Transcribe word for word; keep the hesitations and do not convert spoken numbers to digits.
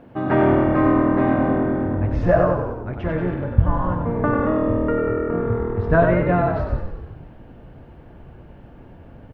I'd sell my treasures but pawn, study dust.